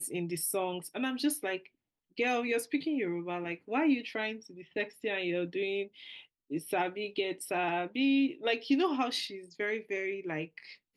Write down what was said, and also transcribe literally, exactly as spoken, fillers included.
in the songs. And I'm just like, girl, you're speaking Yoruba. Like, why are you trying to be sexy and you're doing Sabi get Sabi? Like, you know how she's very, very like